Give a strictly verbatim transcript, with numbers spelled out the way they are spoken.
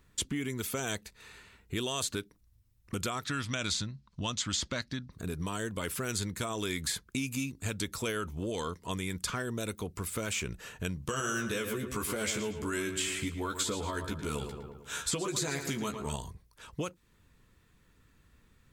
disputing the fact he lost it. A doctor's medicine, once respected and admired by friends and colleagues, Iggy had declared war on the entire medical profession and burned every professional bridge he'd worked so hard to build. So what exactly went wrong? What